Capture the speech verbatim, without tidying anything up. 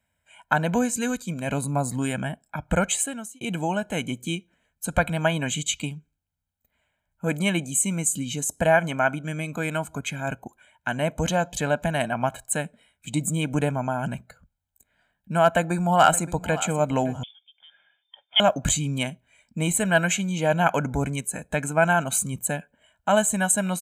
A nebo jestli ho tím nerozmazlujeme a proč se nosí i dvouleté děti, co pak nemají nožičky? Hodně lidí si myslí, že správně má být miminko jenom v kočárku a ne pořád přilepené na matce, vždyť z něj bude mamánek. No a tak bych mohla asi pokračovat dlouho. Ale upřímně, nejsem na nošení žádná odbornice, takzvaná nosnice, ale syna jsem nosil